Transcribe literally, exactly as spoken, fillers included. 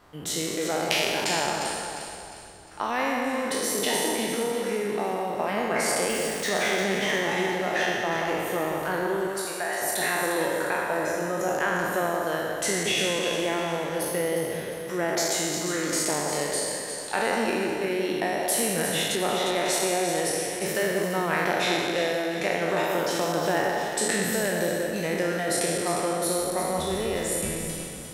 to eradicate that out. I would suggest to people who are buying a Westie to actually make sure who they're actually buying it from, and it would always be best to have a look at both the mother and the father to ensure that the animal has been bred to breed standards. I don't think it would be uh, too much to actually ask the owners if they would mind actually uh, getting a reference from the vet to confirm that, you know, there are no skin problems or problems with ears.